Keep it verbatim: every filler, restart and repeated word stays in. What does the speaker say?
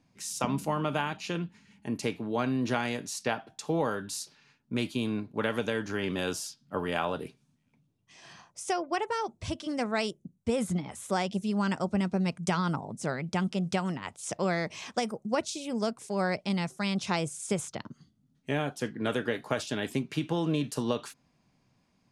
some form of action and take one giant step towards making whatever their dream is a reality. So what about picking the right business? Like if you want to open up a McDonald's or a Dunkin' Donuts, or like what should you look for in a franchise system? Yeah, it's another great question. I think people need to look